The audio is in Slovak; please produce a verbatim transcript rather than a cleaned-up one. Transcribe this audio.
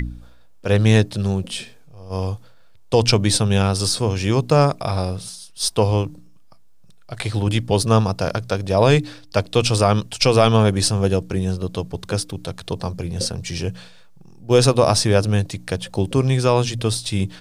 premietnúť to, čo by som ja zo svojho života a z toho, akých ľudí poznám a tak, a tak ďalej, tak to čo, zaujímavé, to, čo zaujímavé by som vedel priniesť do toho podcastu, tak to tam prinesem. Čiže bude sa to asi viac menej týkať kultúrnych záležitostí,